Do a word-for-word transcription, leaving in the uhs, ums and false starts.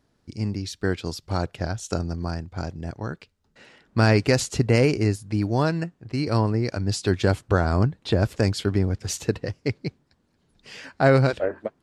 Indie Spirituals podcast on the MindPod Network. My guest today is the one, the only, a Mister Jeff Brown. Jeff, thanks for being with us today. I would,